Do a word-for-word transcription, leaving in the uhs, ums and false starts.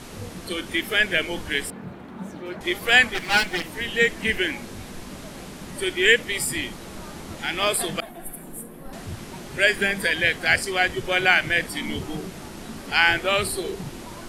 to defend democracy, to defend the mandate freely given to the A P C and also by President-elect Asiwaju Bola Ahmed Tinubu, and also